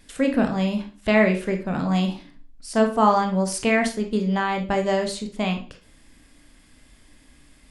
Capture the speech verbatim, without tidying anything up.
Frequently, very frequently, so fallen will scarcely be denied by those who think.